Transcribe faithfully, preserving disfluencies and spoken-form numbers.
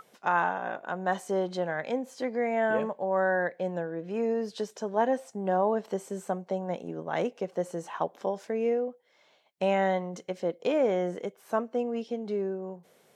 uh, a message in our Instagram yeah. or in the reviews, just to let us know if this is something that you like, if this is helpful for you. And if it is, it's something we can do